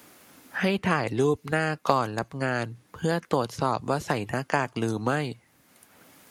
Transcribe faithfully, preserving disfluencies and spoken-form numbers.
ให้ถ่ายรูปหน้าก่อนรับงานเพื่อตรวจสอบว่าใส่หน้ากากหรือไม่